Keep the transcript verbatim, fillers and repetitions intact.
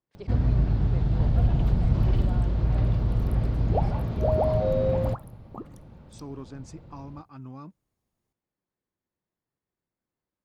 Sourozenci Alma a Noam